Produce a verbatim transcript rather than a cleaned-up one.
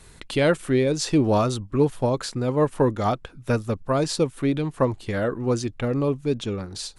Carefree as he was, Blue Fox never forgot that the price of freedom from care was eternal vigilance.